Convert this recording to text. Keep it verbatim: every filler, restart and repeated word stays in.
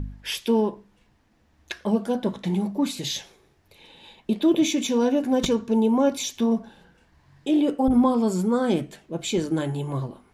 что локоток-то не укусишь. И тут еще человек начал понимать, что или он мало знает, вообще знаний мало,